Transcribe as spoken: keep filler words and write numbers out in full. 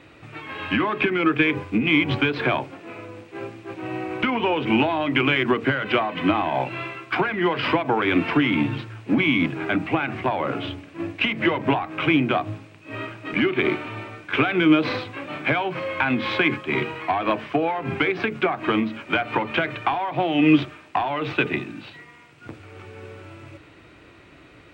Your community needs this help. Do those long-delayed repair jobs now. Trim your shrubbery and trees, weed and plant flowers. Keep your block cleaned up. Beauty, cleanliness, health, and safety are the four basic doctrines that protect our homes, our cities.